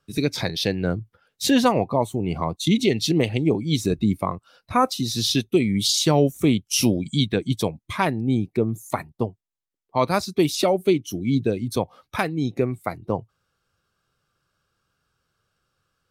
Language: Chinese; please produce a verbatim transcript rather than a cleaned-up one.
这个产生呢？事实上我告诉你哈，极简之美很有意思的地方，它其实是对于消费主义的一种叛逆跟反动。好，它是对消费主义的一种叛逆跟反动。